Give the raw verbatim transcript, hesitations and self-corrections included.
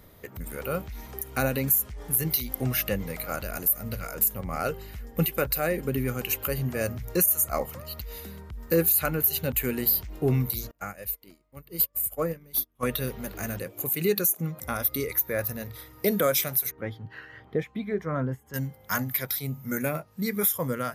bitten würde. Allerdings sind die Umstände gerade alles andere als normal und die Partei, über die wir heute sprechen werden, ist es auch nicht. Es handelt sich natürlich um die AfD und ich freue mich, heute mit einer der profiliertesten AfD-Expertinnen in Deutschland zu sprechen, der Spiegel-Journalistin Ann-Kathrin Müller. Liebe Frau Müller,